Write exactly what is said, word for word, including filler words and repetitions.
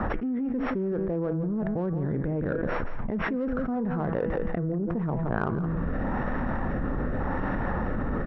It's easy to see that they were not ordinary beggars, and she was kind-hearted and wanted to help them.